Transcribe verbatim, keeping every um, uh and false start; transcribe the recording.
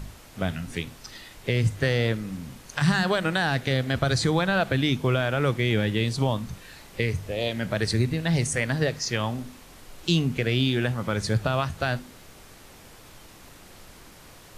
Bueno, en fin. Este... Ajá, bueno, nada, que me pareció buena la película, era lo que iba, James Bond. Este, me pareció que tiene unas escenas de acción increíbles, me pareció que está bastante...